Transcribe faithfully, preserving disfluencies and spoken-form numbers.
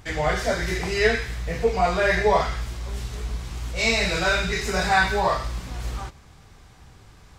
anymore. I just have to get here and put my leg what? In and let him get to the half what?